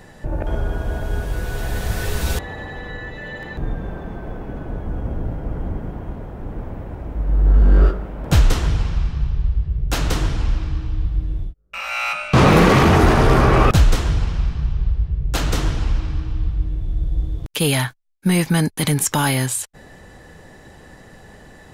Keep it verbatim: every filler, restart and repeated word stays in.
Kia, movement that inspires.